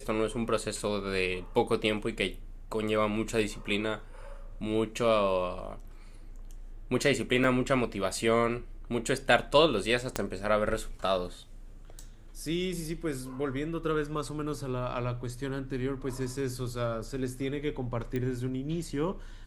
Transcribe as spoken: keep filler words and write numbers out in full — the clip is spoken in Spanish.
Esto no es un proceso de poco tiempo y que conlleva mucha disciplina, mucho, mucha disciplina, mucha motivación, mucho estar todos los días hasta empezar a ver resultados. Sí, sí, sí, pues volviendo otra vez más o menos a la, a la cuestión anterior, pues es eso, o sea, se les tiene que compartir desde un inicio